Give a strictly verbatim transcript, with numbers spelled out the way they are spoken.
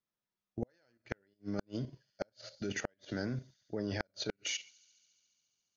"Why are you carrying money?" asked the tribesman, when he had searched.